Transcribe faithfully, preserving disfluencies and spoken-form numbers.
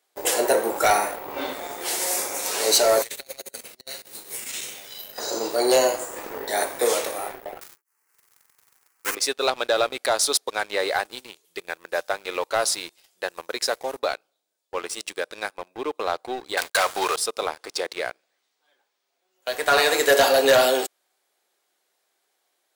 dan terbuka. Pesawat penumpangnya jatuh atau apa. Polisi telah mendalami kasus penganiayaan ini dengan mendatangi lokasi dan memeriksa korban. Polisi juga tengah memburu pelaku yang kabur setelah kejadian. Kita lihat kita tak lanjut.